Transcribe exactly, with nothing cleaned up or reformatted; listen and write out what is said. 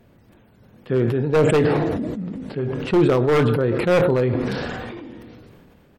to, that they, to choose our words very carefully.